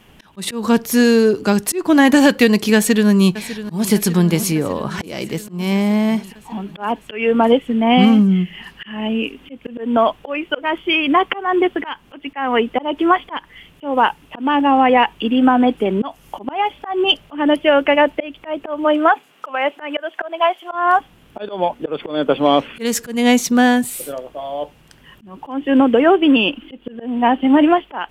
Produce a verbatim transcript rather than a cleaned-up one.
お正月がついこの間だったような気がするのに、もう節分ですよ。早いですね。本当あっという間ですね。うん、はい、節分のお忙しい中なんですが、お時間をいただきました。今日は玉川屋入豆店の小林さんにお話を伺っていきたいと思います。小林さん、よろしくお願いします。はい、どうもよろしくお願いいたします。よろしくお願いします。こちらこそ。今週の土曜日に節分が迫りました。